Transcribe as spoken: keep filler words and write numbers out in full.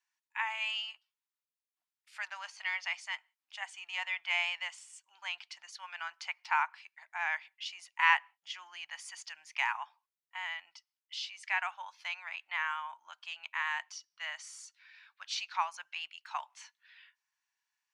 I, for the listeners, I sent Jesse the other day this link to this woman on TikTok. Uh, she's at Julie the Systems Gal, and she's got a whole thing right now looking at this, what she calls a baby cult.